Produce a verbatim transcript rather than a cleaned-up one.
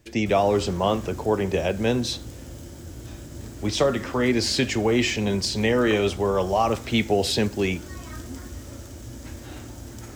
fifty dollars a month, according to Edmunds. We started to create a situation and scenarios where a lot of people simply